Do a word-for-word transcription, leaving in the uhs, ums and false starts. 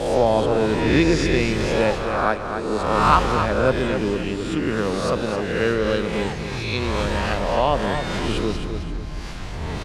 all of the biggest things that I, I was opposite had nothing to do with being a superhero. It was something that was very relatable to anyone that had a father, which was